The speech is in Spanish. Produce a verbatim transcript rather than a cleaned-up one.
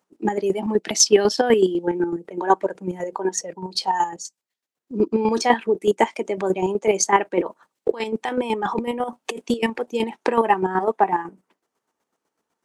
Madrid es muy precioso y bueno, tengo la oportunidad de conocer muchas, mu- muchas rutitas que te podrían interesar, pero cuéntame más o menos qué tiempo tienes programado para,